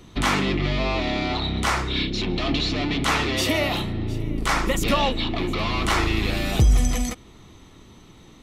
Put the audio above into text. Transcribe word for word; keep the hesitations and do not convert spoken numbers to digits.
So don't just let me get it. Yeah, let's go. I'm gone.